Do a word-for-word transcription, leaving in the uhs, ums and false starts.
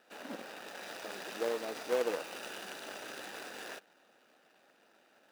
Very nice brother.